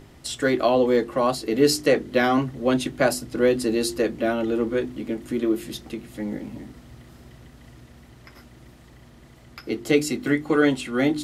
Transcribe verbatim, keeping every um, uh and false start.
straight all the way across. It is stepped down. Once you pass the threads, it is stepped down a little bit. You can feel it if you stick your finger in here. It takes a three quarter inch wrench